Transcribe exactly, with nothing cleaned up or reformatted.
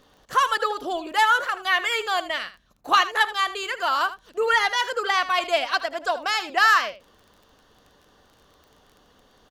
เข้ามาดูถูกอยู่ได้ว่าทำงานไม่ได้เงินน่ะขวัญทำงานดีนะเหรอดูแลแม่ก็ดูแลไปเด็กเอาแต่เป็นจบแม่อยู่ได้